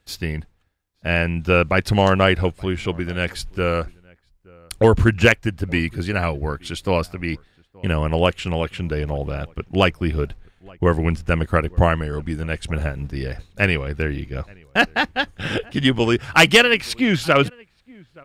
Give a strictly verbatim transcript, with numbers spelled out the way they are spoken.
Steen. And uh, by tomorrow night, hopefully she'll be the next, uh, or projected to be, because you know how it works. There still has to be, you know, an election, election day and all that. But likelihood, whoever wins the Democratic primary will be the next Manhattan D A. Anyway, there you go. Can you believe? I get an excuse. I was